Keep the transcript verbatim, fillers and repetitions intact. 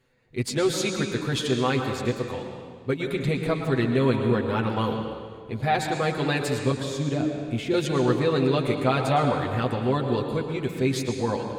It's no secret the Christian life is difficult, but you can take comfort in knowing you are not alone. In Pastor Michael Lance's book, Suit Up, he shows you a revealing look at God's armor and how the Lord will equip you to face the world.